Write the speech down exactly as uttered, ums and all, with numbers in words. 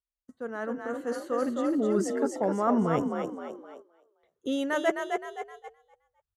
se tornar um professor de música como a mãe. E nada